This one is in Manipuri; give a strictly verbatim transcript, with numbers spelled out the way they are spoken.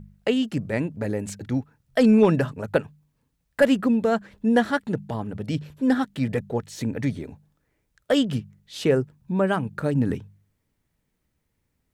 ꯑꯩꯒꯤ ꯕꯦꯡꯛ ꯕꯦꯂꯦꯟꯁ ꯑꯗꯨ ꯑꯩꯉꯣꯟꯗ ꯍꯪꯂꯛꯀꯅꯨ꯫ ꯀꯔꯤꯒꯨꯝꯕ ꯅꯍꯥꯛꯅ ꯄꯥꯝꯂꯕꯗꯤ ꯅꯍꯥꯛꯀꯤ ꯔꯦꯀꯣꯔꯗꯁꯤꯡ ꯑꯗꯨ ꯌꯦꯡꯉꯨ꯫ ꯑꯩꯒꯤ ꯁꯦꯜ ꯃꯔꯥꯡ ꯀꯥꯏꯅ ꯂꯩ꯫